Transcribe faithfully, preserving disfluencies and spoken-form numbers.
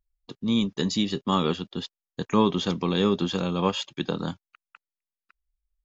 nii intensiivset maakasutust, et loodusel pole jõudu sellele vastu pidada.